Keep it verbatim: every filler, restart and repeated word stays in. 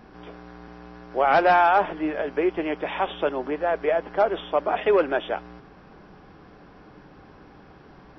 وعلى أهل البيت أن يتحصنوا بذا بأذكار الصباح والمساء.